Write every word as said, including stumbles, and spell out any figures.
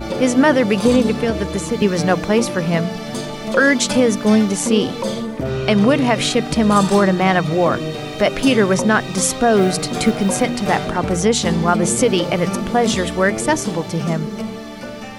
His mother, beginning to feel that the city was no place for him, urged his going to sea, and would have shipped him on board a man of war. But Peter was not disposed to consent to that proposition while the city and its pleasures were accessible to him.